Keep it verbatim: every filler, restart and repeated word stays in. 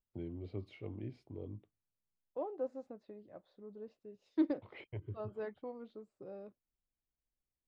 nehmen. Das hört sich am ehesten an. Und das ist natürlich absolut richtig. Das Okay. war ein sehr komisches, äh,